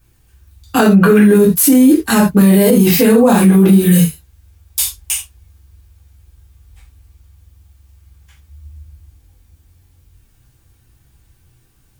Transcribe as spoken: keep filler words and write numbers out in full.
Agolo tí àpẹẹrẹ ìfẹ́ wà lórí rẹ̀.